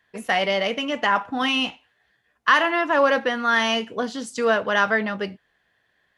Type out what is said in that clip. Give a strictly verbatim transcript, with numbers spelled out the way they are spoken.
excited. I think at that point, I don't know if I would have been like, let's just do it, whatever, no big